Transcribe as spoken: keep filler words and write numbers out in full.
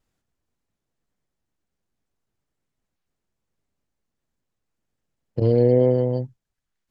ええ